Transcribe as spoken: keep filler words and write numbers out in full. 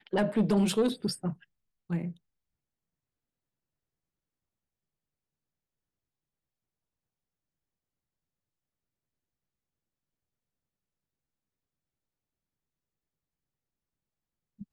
la plus dangereuse, tout ça. Ouais.